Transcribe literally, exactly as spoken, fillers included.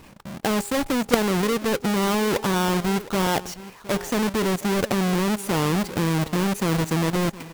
uh, slow things down a little bit now. Uh, we've got Oksana Birozir and Moon Sound, and Moon Sound is another